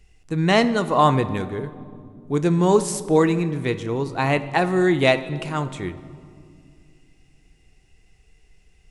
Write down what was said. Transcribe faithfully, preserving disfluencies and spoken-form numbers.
The men of Ahmednagar were the most sporting individuals I had ever yet encountered.